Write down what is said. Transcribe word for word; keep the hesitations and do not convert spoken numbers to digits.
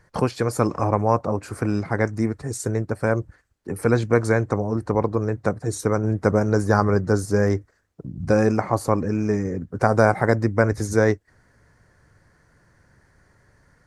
تخش مثلا الاهرامات او تشوف الحاجات دي، بتحس ان انت فاهم فلاش باك، زي انت ما قلت برضو، ان انت بتحس بقى ان انت بقى الناس دي عملت ده ازاي، ده ايه اللي حصل، ايه اللي بتاع ده، الحاجات دي اتبنت ازاي.